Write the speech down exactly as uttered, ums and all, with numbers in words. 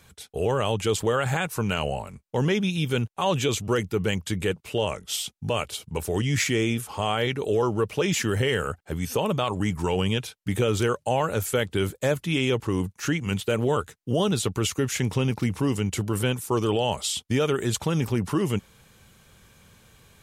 Or I'll just wear a hat from now on. Or maybe even I'll just break the bank to get plugs. But before you shave, hide, or replace your hair, have you thought about regrowing it? Because there are effective F D A-approved treatments that work. One is a prescription clinically proven to prevent further loss. The other is clinically proven